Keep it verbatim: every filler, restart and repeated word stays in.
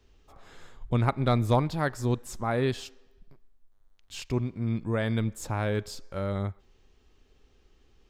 Und hatten dann Sonntag so zwei St- Stunden random Zeit, äh,